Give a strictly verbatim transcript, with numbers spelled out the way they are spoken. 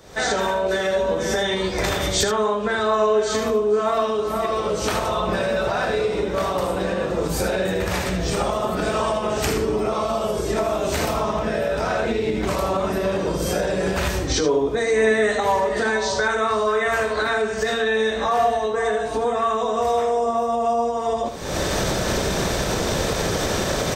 شعله آتش براید از دل آب فرات